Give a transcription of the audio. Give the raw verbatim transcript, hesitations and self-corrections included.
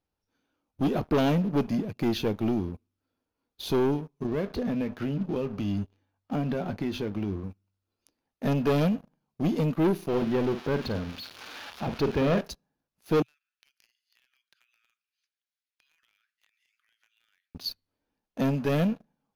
We applied with the acacia glue. So red and green will be under acacia glue. And then we engrave for yellow patterns. After that, fill up with the yellow color border in the engraving lines. And then